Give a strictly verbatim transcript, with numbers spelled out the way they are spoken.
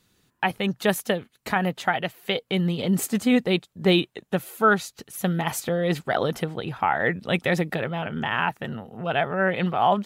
I think just to kind of try to fit in the institute, they they the first semester is relatively hard. Like there's a good amount of math and whatever involved.